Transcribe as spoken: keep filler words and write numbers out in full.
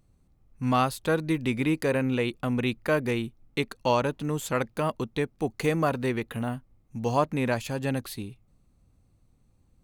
Master ਦੀ degree ਕਰਨ ਲਈ America ਗਈ ਇੱਕ ਔਰਤ ਨੂੰ ਸੜਕਾਂ ਉੱਤੇ ਭੁੱਖੇ ਮਰਦੇ ਵੇਖਣਾ ਬਹੁਤ ਨਿਰਾਸ਼ਾਜਨਕ ਸੀ।